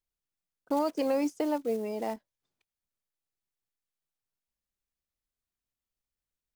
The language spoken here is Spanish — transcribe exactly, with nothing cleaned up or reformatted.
¿Cómo que no viste la primera?